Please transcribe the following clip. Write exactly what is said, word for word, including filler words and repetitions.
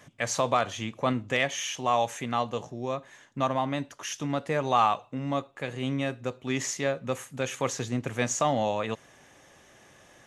É só bares. E quando desces lá ao final da rua, normalmente costuma ter lá uma carrinha da polícia, da- das forças de intervenção ou